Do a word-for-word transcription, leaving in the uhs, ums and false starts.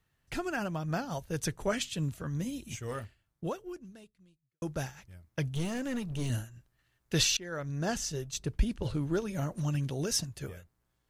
coming out of my mouth, it's a question for me. Sure. What would make me go back yeah. again and again to share a message to people who really aren't wanting to listen to yeah. it?